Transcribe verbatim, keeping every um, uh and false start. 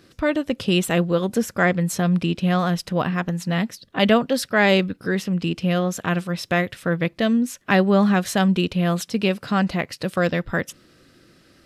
part of the case I will describe in some detail as to what happens next. I don't describe gruesome details out of respect for victims. I will have some details to give context to further parts.